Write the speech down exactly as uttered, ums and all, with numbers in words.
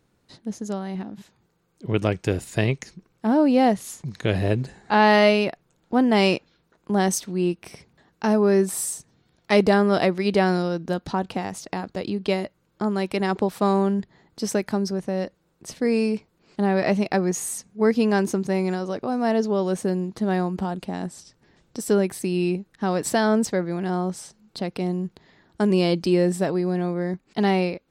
This is all I have. Would like to thank. Oh, yes. Go ahead. I, one night last week, I was, I download, I re-downloaded the podcast app that you get on like an Apple phone, just like comes with it. It's free. And I, I think I was working on something and I was like, oh, I might as well listen to my own podcast just to like see how it sounds for everyone else, check in on the ideas that we went over. And I,